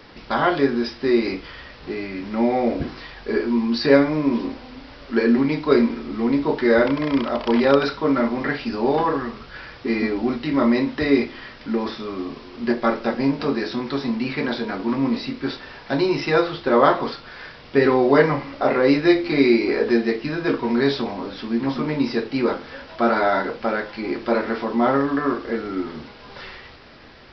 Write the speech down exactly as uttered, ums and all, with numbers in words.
tales, este, eh, no eh, sean el único, lo único que han apoyado es con algún regidor. Eh, últimamente los uh, departamentos de asuntos indígenas en algunos municipios han iniciado sus trabajos, pero bueno, a raíz de que desde aquí, desde el Congreso, subimos una iniciativa para, para, que, para reformar el